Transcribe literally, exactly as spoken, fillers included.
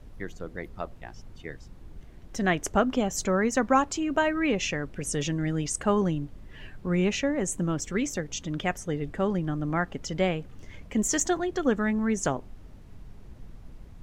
Here's to a great pubcast. Cheers. Tonight's pubcast stories are brought to you by ReaShure Precision-Release Choline. ReaShure is the most researched encapsulated choline on the market today, consistently delivering results.